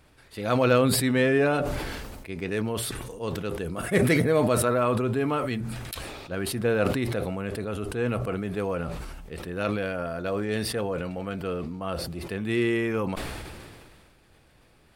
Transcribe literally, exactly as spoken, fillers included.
Llegamos a las once y media, que queremos otro tema. Queremos pasar a otro tema. La visita de artistas, como en este caso ustedes, nos permite, bueno, este, darle a la audiencia, bueno, un momento más distendido, más